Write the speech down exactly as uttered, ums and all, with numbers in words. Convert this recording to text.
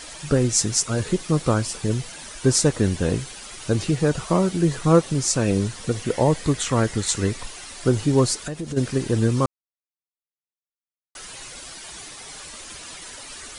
basis I hypnotized him the second day, and he had hardly heard me saying that he ought to try to sleep, when he was evidently in a